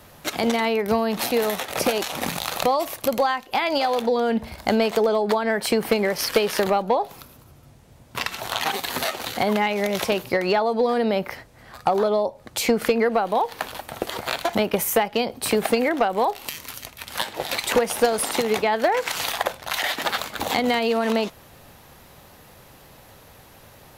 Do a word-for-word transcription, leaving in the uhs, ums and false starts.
And now you're going to take both the black and yellow balloon and make a little one or two finger spacer bubble. And now you're going to take your yellow balloon and make a little two finger bubble. Make a second two finger bubble. Twist those two together. And now you want to make